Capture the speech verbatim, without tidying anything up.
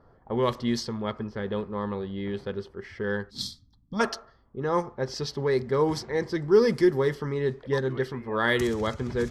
I will have to use some weapons I don't normally use, that is for sure. But, you know, that's just the way it goes. And it's a really good way for me to get a different variety of weapons out